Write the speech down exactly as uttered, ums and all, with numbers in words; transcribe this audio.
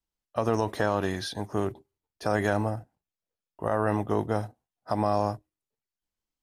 Other localities include Taligama, Gwaramgoga, Hamala.